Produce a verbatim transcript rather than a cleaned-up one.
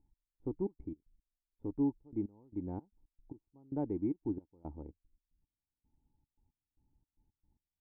চতুৰ্থী চতুৰ্থ দিনৰ দিনা কুষ্মাণ্ডা দেৱীৰ পূজা কৰা হয়।